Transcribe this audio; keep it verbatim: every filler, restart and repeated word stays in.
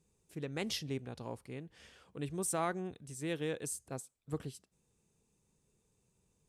viele Menschenleben da drauf gehen. Und ich muss sagen, die Serie ist das wirklich